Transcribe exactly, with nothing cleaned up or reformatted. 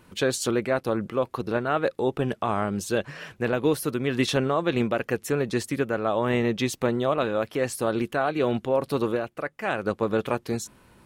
Processo legato al blocco della nave Open Arms. Nell'agosto duemiladiciannove l'imbarcazione gestita dalla O N G spagnola aveva chiesto all'Italia un porto dove attraccare dopo aver tratto in